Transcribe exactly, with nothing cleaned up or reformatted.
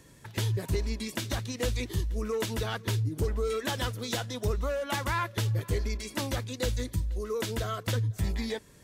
You tell me this Jackie Desi, pull over that. The whole world a dance, we have the whole world a rock. You tell me this Jackie Desi, pull over that. C B M.